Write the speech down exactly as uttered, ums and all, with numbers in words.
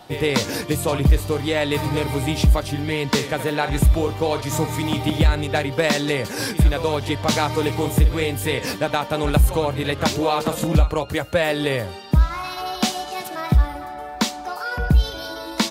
Le solite storielle, ti nervosisci facilmente. Il casellario è sporco, oggi sono finiti gli anni da ribelle. Fino ad oggi hai pagato le conseguenze. La data non la scordi, l'hai tatuata sulla propria pelle.